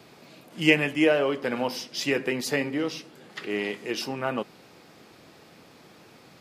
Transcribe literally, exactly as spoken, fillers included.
Y en el día de hoy tenemos siete incendios. Eh, es una noticia.